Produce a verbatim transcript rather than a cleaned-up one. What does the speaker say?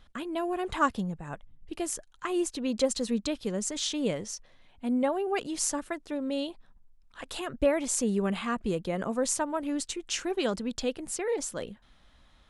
I know what I'm talking about, because I used to be just as ridiculous as she is. And knowing what you suffered through me, I can't bear to see you unhappy again over someone who's too trivial to be taken seriously.